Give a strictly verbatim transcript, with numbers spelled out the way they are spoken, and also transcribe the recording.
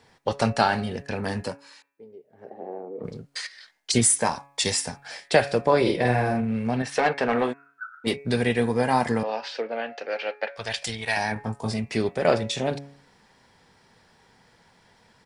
ottanta anni letteralmente. Quindi ehm, ci sta, ci sta. Certo, poi ehm, onestamente non l'ho vi- dovrei recuperarlo assolutamente per, per poterti dire qualcosa in più, però sinceramente